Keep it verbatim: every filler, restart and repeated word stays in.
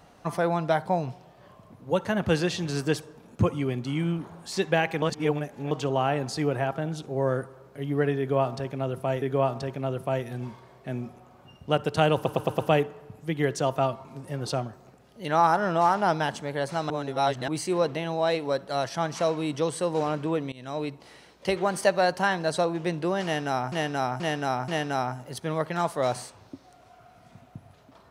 if I won back home. What kind of position does this put you in? Do you sit back and wait until July and see what happens, or are you ready to go out and take another fight? To go out and take another fight and and let the title f f fight figure itself out in the summer? You know, I don't know. I'm not a matchmaker. That's not my own division. We see what Dana White, what uh, Sean Shelby, Joe Silva want to do with me. You know, we take one step at a time. That's what we've been doing, and uh, and uh, and uh, and uh, it's been working out for us.